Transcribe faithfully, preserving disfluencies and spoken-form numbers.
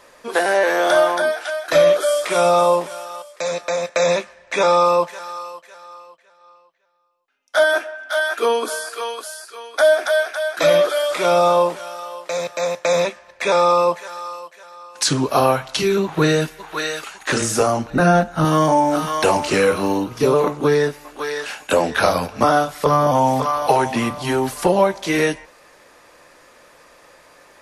Now, echo, echo, echoes, echo, echo. To argue with, cause I'm not home. Don't care who you're with, don't call my phone. Or did you forget?